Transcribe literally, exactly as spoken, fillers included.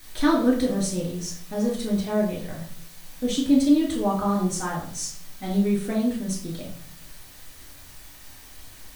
Count looked at Mercedes, as if to interrogate her, but she continued to walk on in silence, and he refrained from speaking.